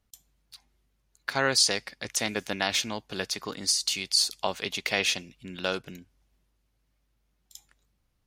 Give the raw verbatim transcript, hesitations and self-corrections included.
Karasek attended the National Political Institutes of Education in Leoben.